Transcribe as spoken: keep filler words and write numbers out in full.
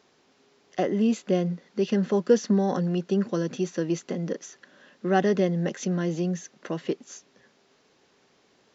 at least then they can focus more on meeting quality service standards rather than maximising profits